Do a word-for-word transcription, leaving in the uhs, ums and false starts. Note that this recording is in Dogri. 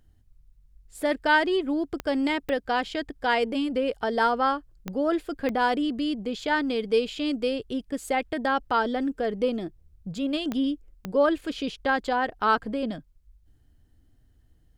सरकारी रूप कन्नै प्रकाशत कायदें दे अलावा, गोल्फ खढारी बी दिशानिर्देशें दे इक सैट्ट दा पालन करदे न जि'नें गी गोल्फ शिश्टाचार आखदे न।